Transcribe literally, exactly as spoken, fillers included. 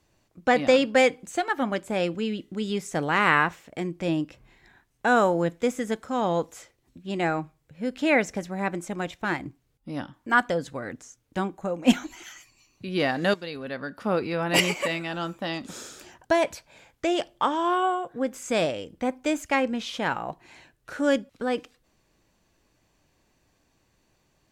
But yeah. they, but some of them would say, we, we used to laugh and think, oh, if this is a cult, you know, who cares? Because we're having so much fun. Yeah. Not those words. Don't quote me on that. Yeah. Nobody would ever quote you on anything, I don't think. But they all would say that this guy, Michel, could like